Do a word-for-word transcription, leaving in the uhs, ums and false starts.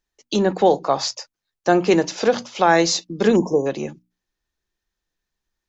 yn 'e koelkast, dan kin it fruchtfleis brún kleurje.